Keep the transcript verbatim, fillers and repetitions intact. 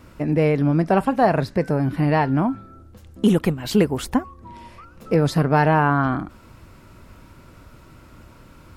Del momento, la falta de respeto en general, ¿no? ¿Y lo que más le gusta? Observar a...